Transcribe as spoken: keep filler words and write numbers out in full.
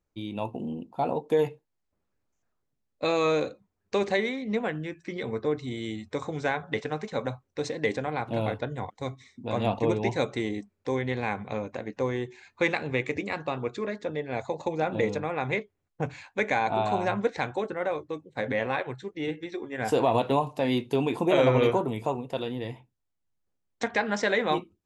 thì nó cũng khá là ok. Ờ, tôi thấy nếu mà như kinh nghiệm của tôi thì tôi không dám để cho nó tích hợp đâu, tôi sẽ để cho nó làm các bài Ờ, toán nhỏ thôi. và Còn nhỏ cái thôi bước đúng tích không? hợp thì tôi nên làm, ở tại vì tôi hơi nặng về cái tính an toàn một chút đấy, cho nên là không không dám để cho Ờ, nó làm hết. Với cả cũng không dám à, vứt thẳng code cho nó đâu, tôi cũng phải bẻ lái một chút đi ấy. Ví dụ như là sợ bảo mật đúng không? Tại vì tớ mình không biết là nó có lấy ờ code của mình không, thật là như thế. chắc chắn nó sẽ lấy mà Ít, không.